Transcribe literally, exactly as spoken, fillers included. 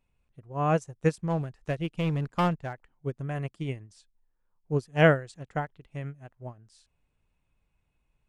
It was at this moment that he came in contact with the Manicheans, whose errors attracted him at once.